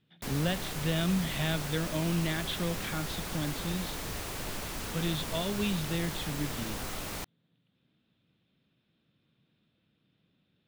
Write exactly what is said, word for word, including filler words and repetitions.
lets them have their own natural consequences, but is always there to redeem.